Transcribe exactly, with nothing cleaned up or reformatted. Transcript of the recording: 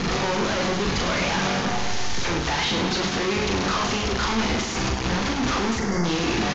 All over Victoria. From fashion to food and coffee to commerce, nothing pulls in the news.